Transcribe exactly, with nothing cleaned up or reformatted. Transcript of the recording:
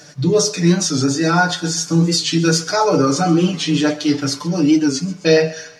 Duas crianças asiáticas estão vestidas calorosamente em jaquetas coloridas em pé